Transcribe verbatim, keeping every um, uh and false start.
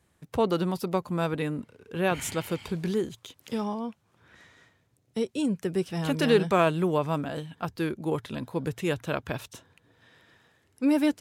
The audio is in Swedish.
podda. Du måste bara komma över din rädsla för publik. Ja, jag är inte bekväm. Kan inte du bara lova mig att du går till en K B T-terapeut? Men jag vet,